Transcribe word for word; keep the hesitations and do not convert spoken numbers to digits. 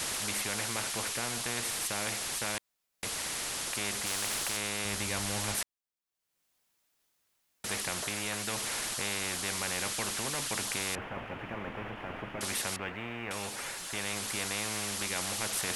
visiones más constantes, sabes, sabes que tienes que, digamos, hacer, te están pidiendo eh, de manera oportuna porque, o sea, prácticamente se están supervisando allí o tienen, tienen digamos, acceso